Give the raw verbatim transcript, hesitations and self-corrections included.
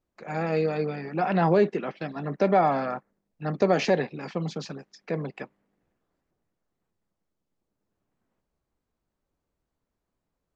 ايوه ايوه ايوه، لا انا هوايتي الافلام، انا متابع، انا متابع شره الافلام والمسلسلات. كمل كمل.